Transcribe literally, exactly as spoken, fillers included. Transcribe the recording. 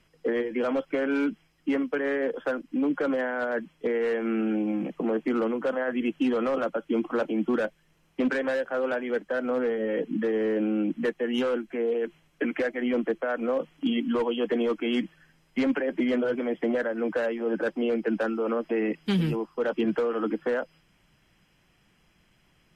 eh, digamos que él siempre, o sea, nunca me ha, eh, ¿cómo decirlo? Nunca me ha dirigido, ¿no?, la pasión por la pintura. Siempre me ha dejado la libertad, ¿no?, de, de, de ser yo el que, el que ha querido empezar, ¿no? Y luego yo he tenido que ir siempre pidiéndole que me enseñara. Nunca ha ido detrás mío intentando, ¿no?, que, uh-huh. que yo fuera pintor o lo que sea.